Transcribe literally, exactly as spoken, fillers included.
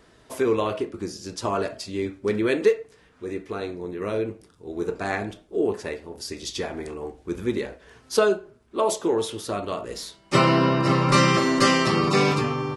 Feel like it because it's entirely up to you when you end it, whether you're playing on your own or with a band, or okay, obviously just jamming along with the video. So last chorus will sound like this.